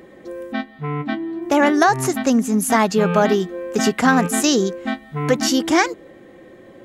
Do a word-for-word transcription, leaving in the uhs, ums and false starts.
There are lots of things inside your body that you can't see, but you can